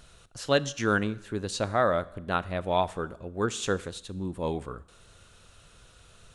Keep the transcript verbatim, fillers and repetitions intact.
A sledge journey through the Sahara could not have offered a worse surface to move over.